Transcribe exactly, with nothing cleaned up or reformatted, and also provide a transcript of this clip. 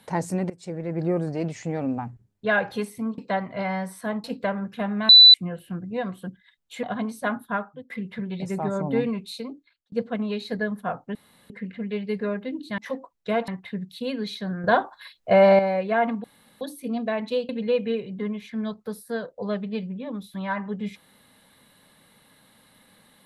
tersine de çevirebiliyoruz diye düşünüyorum ben. Ya kesinlikle e, sen gerçekten mükemmel düşünüyorsun biliyor musun? Çünkü hani sen farklı kültürleri de gördüğün için gidip hani yaşadığın farklı kültürleri de gördüğün için yani çok gerçekten Türkiye dışında e, yani bu, bu senin bence bile bir dönüşüm noktası olabilir biliyor musun? Yani bu düş